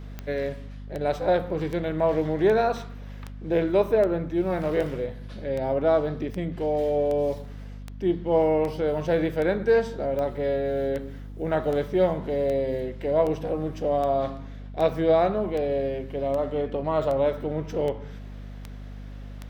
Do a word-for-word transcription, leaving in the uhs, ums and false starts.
eh, en la sala de exposiciones Mauro Muriedas del doce al veintiuno de noviembre. Eh, habrá veinticinco tipos de bonsái diferentes. La verdad que una colección que, que va a gustar mucho a, al ciudadano, que, que la verdad que Tomás agradezco mucho